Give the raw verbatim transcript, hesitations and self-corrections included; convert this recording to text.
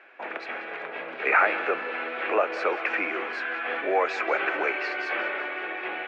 Behind them, blood-soaked fields, war-swept wastes.